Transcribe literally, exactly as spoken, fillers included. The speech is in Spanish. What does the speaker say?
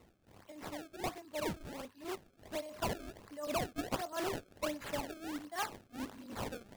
En su última temporada en el club, Cerezo logró nueve goles en segunda división.